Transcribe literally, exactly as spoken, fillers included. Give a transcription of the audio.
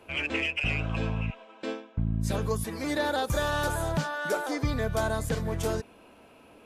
Salgo sin mirar atrás, yo aquí vine para hacer mucho.